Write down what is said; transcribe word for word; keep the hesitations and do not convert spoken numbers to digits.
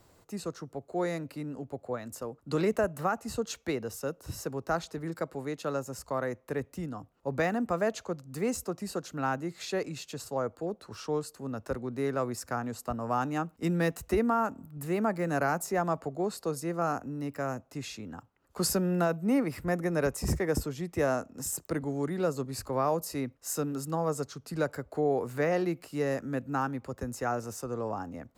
tisoč upokojenk in upokojencev. Do leta dva tisoč petdeset se bo ta številka povečala za skoraj tretjino. Obenem pa več kot dvesto tisoč mladih še išče svojo pot v šolstvu, na trgu dela, v iskanju stanovanja in med tema dvema generacijama pogosto zeva neka tišina. Ko sem na dnevih medgeneracijskega sožitja spregovorila z obiskovalci, sem znova začutila, kako velik je med nami potencial za sodelovanje.